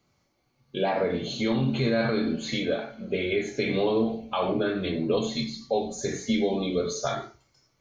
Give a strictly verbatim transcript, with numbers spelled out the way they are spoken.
La religión queda reducida de este modo a una neurosis obsesiva universal.